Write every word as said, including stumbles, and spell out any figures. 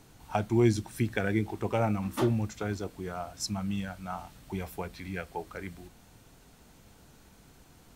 hatuwezi kufika, lakini kutokana na mfumo tutaweza kuyasimamia na kuyafuatilia kwa ukaribu.